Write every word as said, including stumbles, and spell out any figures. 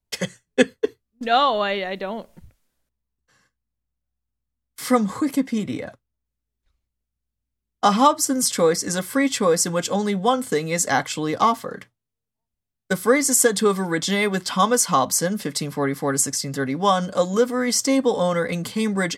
No, I, I don't. From Wikipedia. A Hobson's choice is a free choice in which only one thing is actually offered. The phrase is said to have originated with Thomas Hobson, fifteen forty-four to sixteen thirty-one, a livery stable owner in Cambridge,